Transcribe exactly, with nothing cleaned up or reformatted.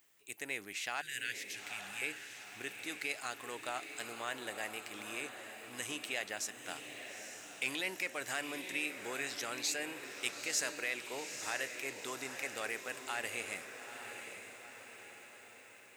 इतने विशाल राष्ट्र के लिए मृत्यु के आंकड़ों का अनुमान लगाने के लिए नहीं किया जा सकता। इंग्लैंड के प्रधानमंत्री बोरिस जॉनसन इक्कीस अप्रैल को भारत के दो दिन के दौरे पर आ रहे हैं।